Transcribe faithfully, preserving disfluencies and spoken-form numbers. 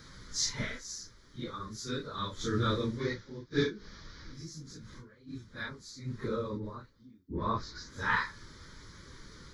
Tess, he answered after another whiff or two. It isn't a brave, bouncing girl like you who asks that.